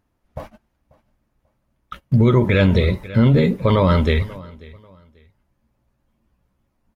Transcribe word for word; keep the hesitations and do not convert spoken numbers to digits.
Burro grande, ¿ande o no ande?